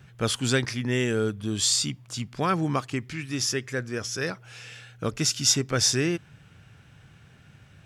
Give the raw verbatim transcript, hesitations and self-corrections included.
parce que vous inclinez de six petits points, vous marquez plus d'essais que l'adversaire. Alors qu'est-ce qui s'est passé ?